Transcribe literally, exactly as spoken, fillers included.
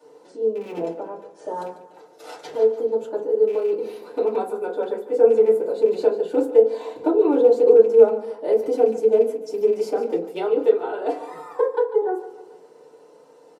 babcia. Tutaj na przykład moja mama zaznaczyła, że jest tysiąc dziewięćset osiemdziesiąty szósty, pomimo, że ja się urodziłam w tysiąc dziewięćset dziewięćdziesiątym piątym, ale